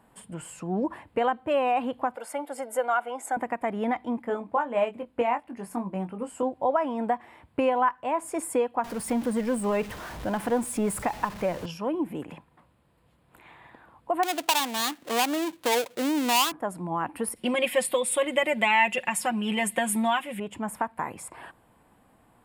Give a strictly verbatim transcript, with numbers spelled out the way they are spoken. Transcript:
do Sul, pela P R quatrocentos e dezenove em Santa Catarina, em Campo Alegre, perto de São Bento do Sul, ou ainda pela S C quatrocentos e dezoito, Dona Francisca, até Joinville. O governo do Paraná lamentou em nota as mortes e manifestou solidariedade às famílias das nove vítimas fatais.